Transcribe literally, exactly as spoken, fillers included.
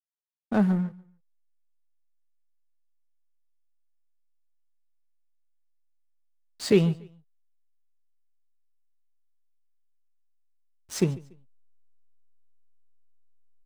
Aham. Sim, sim.